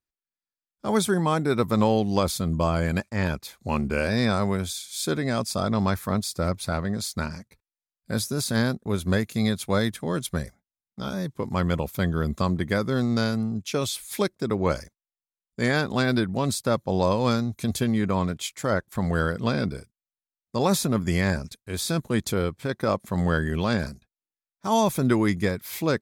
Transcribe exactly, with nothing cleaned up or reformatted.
I was reminded of an old lesson by an aunt one day. I was sitting outside on my front steps having a snack as this ant was making its way towards me. I put my middle finger and thumb together and then just flicked it away. The ant landed one step below and continued on its trek from where it landed. The lesson of the ant is simply to pick up from where you land. How often do we get flicked